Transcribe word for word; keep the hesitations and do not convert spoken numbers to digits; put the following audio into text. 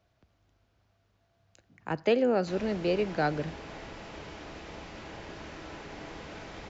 отель лазурный берег гагры